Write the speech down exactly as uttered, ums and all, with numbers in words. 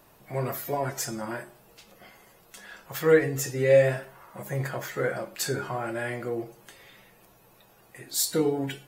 I'm on a fly tonight. I threw it into the air. I think I threw it up too high an angle. It stalled